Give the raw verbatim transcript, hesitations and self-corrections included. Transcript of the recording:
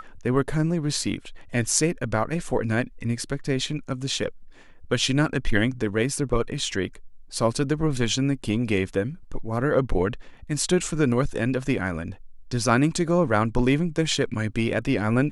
They were kindly received, and stayed about a fortnight in expectation of the ship. But she not appearing, they raised their boat a streak, salted the provision the king gave them, put water aboard, and stood for the north end of the island, designing to go around, believing their ship might be at the island